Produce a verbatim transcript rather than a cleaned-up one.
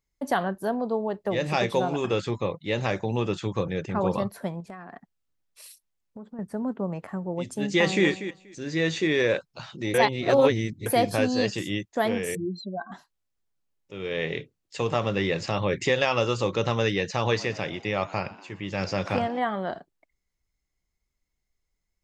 讲了这么多，我都沿是不知道海公路的答案。出口，沿海公路的出口，你有听好，我过吗？先存下来。我怎么这么多没看过？我你直接去，惊呆了。直接去你的在哦你多一你品牌 S H E ，S H E，专辑对是吧？对，抽他们的演唱会，天亮了这首歌他们的演唱会现场一定要看，去 B 站上看。天亮了，